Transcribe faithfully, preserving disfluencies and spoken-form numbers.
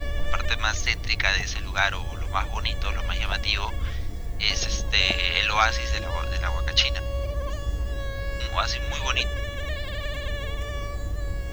la parte más céntrica de ese lugar, o lo más bonito, lo más llamativo, es este el oasis de la, de la Huacachina. Un oasis muy bonito.